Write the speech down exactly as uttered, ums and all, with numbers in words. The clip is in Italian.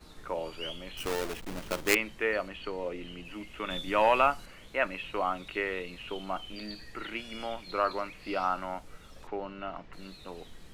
cose, ha messo le spinasse ardente, ha messo il mizuzzone viola e ha messo anche, insomma, il primo drago anziano con appunto